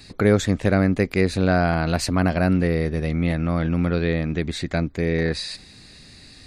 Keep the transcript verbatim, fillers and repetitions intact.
Creo sinceramente que es la, la semana grande de Daimiel, ¿no? El número de, de visitantes